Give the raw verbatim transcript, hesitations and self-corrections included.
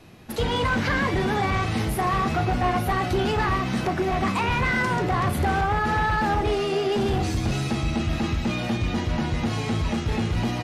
月の春へさあここから先は僕らが選んだストーリー